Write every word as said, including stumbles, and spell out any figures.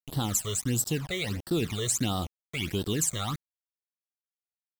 podcast listeners to be a good listener. Be a good listener.